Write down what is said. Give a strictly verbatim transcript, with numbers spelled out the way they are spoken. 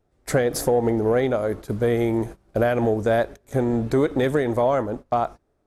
transforming the merino to being an animal that can do it in every environment, but